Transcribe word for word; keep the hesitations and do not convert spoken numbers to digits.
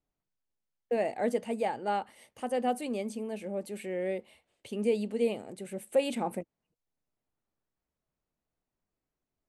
对，而且他演了，他在他最年轻的时候，就是凭借一部电影，就是非常非常